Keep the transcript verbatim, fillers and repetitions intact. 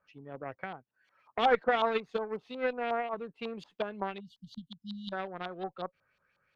gmail dot com. All right, Crowley. So we're seeing uh, other teams spend money. Specifically, uh, when I woke up